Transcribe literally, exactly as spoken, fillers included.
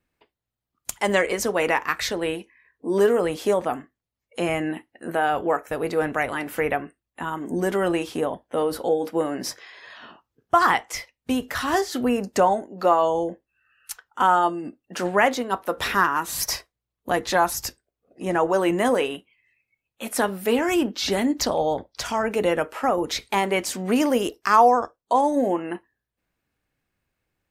And there is a way to actually literally heal them in the work that we do in Brightline Freedom, um, literally heal those old wounds. But because we don't go um, dredging up the past, like just, you know, willy-nilly, it's a very gentle, targeted approach, and it's really our own